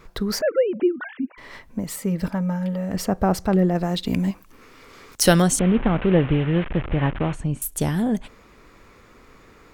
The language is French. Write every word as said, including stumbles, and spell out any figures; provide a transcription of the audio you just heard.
tout ça. Mais c'est vraiment, le, ça passe par le lavage des mains. Tu as mentionné tantôt le virus respiratoire syncytial.